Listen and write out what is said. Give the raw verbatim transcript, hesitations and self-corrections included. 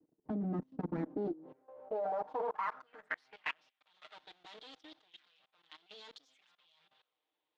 and emotional well-being. They are located at the University House and are open Monday through Thursday from nine a.m. to six p.m.